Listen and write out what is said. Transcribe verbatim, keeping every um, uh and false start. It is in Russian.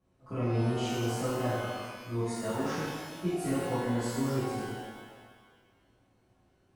кроме нищего солдата, двух старушек и трех оконных служителей.